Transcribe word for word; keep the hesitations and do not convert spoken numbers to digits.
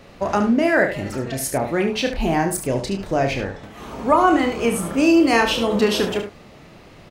Americans are discovering Japan's guilty pleasure. Ramen is the national dish of Japan.